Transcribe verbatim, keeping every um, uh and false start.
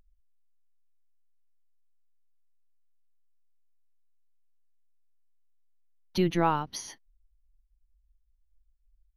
Dewdrops.